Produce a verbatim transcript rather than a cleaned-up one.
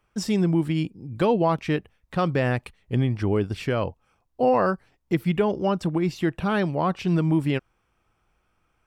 seen the movie, go watch it, come back, and enjoy the show. Or if you don't want to waste your time watching the movie